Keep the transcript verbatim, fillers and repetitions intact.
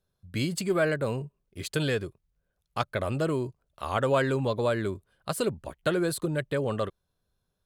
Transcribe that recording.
బీచ్కి వెళ్ళటం ఇష్టం లేదు. అక్కడందరూ ఆడవాళ్ళు, మగవాళ్ళు అసలు బట్టలు వేస్కున్నట్టే ఉండరు.